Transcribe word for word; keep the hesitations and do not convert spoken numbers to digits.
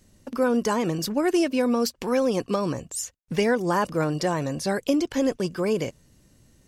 Lab-grown diamonds worthy of your most brilliant moments. Their lab-grown diamonds are independently graded.